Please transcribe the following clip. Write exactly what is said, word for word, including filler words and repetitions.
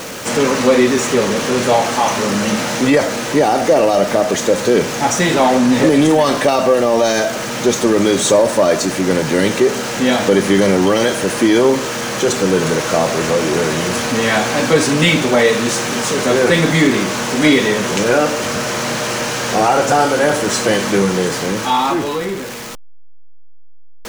The way it is still, it was all copper and me. Yeah, yeah, I've got a lot of copper stuff too. I see it all in there. I mean, you want copper and all that just to remove sulfites if you're going to drink it. Yeah. But if you're going to run it for fuel, just a little bit of copper is all you really need. Yeah, but it's neat the way it just, it's, it's a yeah. thing of beauty. To me it is. Yeah. A lot of time and effort spent doing this, man. I believe it.